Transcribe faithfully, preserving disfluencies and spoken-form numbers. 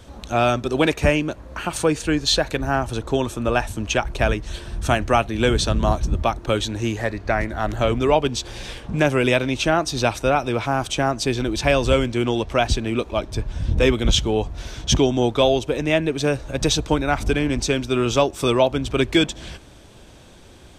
Um, but the winner came halfway through the second half as a corner from the left from Jack Kelly found Bradley Lewis unmarked at the back post, and he headed down and home. The Robins never really had any chances after that. They were half chances, and it was Hales Owen doing all the pressing, who looked like to, they were going to score score more goals. But in the end, it was a, a disappointing afternoon in terms of the result for the Robins, but a good